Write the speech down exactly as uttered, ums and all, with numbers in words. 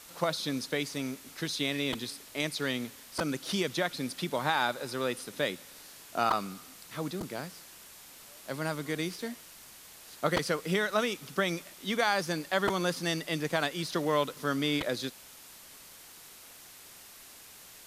questions facing Christianity and just answering some of the key objections people have as it relates to faith. Um, how we doing, guys? Everyone have a good Easter? Okay, so here, let me bring you guys and everyone listening into kind of Easter world for me as just